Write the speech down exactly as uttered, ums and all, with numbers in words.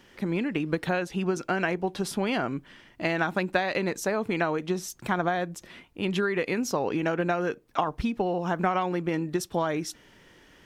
community because he was unable to swim. And I think that in itself, you know, it just kind of adds injury to insult, you know, to know that our people have not only been displaced,